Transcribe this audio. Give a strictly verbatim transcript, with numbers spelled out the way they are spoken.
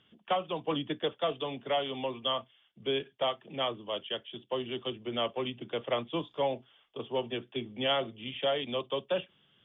każdą politykę w każdym kraju można by tak nazwać. Jak się spojrzy choćby na politykę francuską, dosłownie w tych dniach, dzisiaj, no to też